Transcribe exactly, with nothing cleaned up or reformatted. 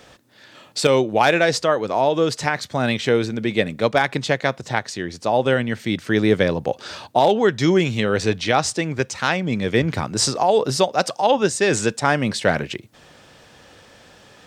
So why did I start with all those tax planning shows in the beginning? Go back and check out the tax series. It's all there in your feed, freely available. All we're doing here is adjusting the timing of income. This is all, this is all that's all this is, is a timing strategy.